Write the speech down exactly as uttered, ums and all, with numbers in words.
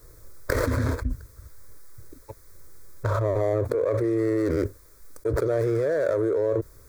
हाँ तो अभी उतना ही है, अभी और